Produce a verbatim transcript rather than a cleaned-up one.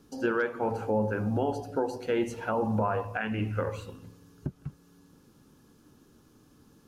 the record for the most pro skates held by any person.